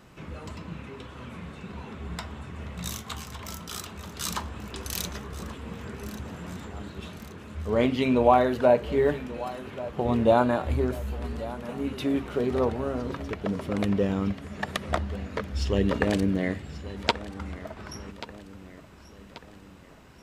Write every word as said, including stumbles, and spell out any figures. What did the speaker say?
Arranging the wires back here, pulling down out here. I need to create a little room. Tipping the front end down, sliding it down in there.